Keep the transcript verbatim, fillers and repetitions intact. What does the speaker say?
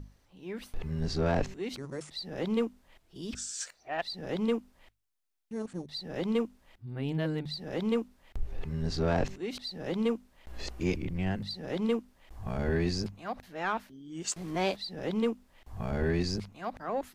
Here's so I wish you were so new. He's so new. You're so new. Mina lim so new. So I wish so new. Indian so new. Or is it your fair? Is the net so new? Or is it your prof?